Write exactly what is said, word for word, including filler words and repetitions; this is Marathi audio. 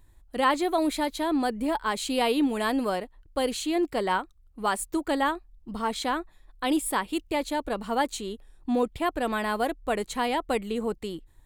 राजवंशाच्या मध्य आशियाई मुळांवर पर्शियन कला, वास्तुकला, भाषा आणि साहित्याच्या प्रभावाची मोठ्या प्रमाणावर पडछाया पडली होती.